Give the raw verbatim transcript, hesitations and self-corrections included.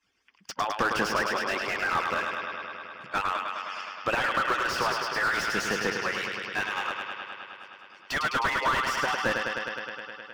I'll purchase like when they came out, but um, but I remember this one very specifically. And, uh, doing the rewind stuff that